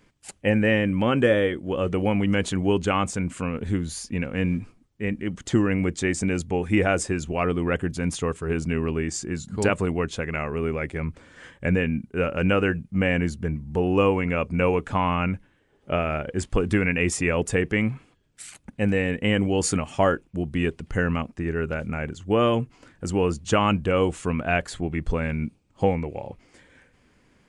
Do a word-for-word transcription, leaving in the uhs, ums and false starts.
And then Monday, uh, the one we mentioned, Will Johnson, from who's you know in, in, in touring with Jason Isbell. He has his Waterloo Records in store for his new release. Is cool. Definitely worth checking out. I really like him. And then uh, another man who's been blowing up, Noah Kahan, uh, is play, doing an A C L taping. And then Ann Wilson of Heart will be at the Paramount Theater that night as well, as well as John Doe from X will be playing Hole in the Wall.